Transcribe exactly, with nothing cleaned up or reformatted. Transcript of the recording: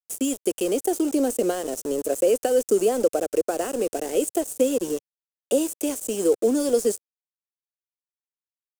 decirte que en estas últimas semanas, mientras he estado estudiando para prepararme para esta serie, este ha sido uno de los estudios